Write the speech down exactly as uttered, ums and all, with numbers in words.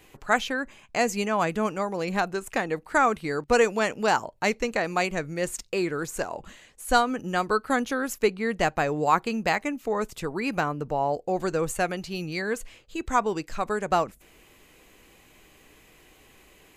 pressure. As you know, I don't normally have this kind of crowd here, but it went well. I think I might have missed eight or so. Some number crunchers figured that by walking back and forth to rebound the ball over those seventeen years, he probably covered about